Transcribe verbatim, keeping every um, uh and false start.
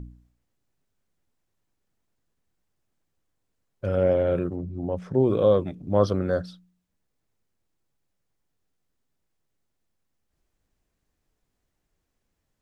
آه، المفروض اه معظم الناس.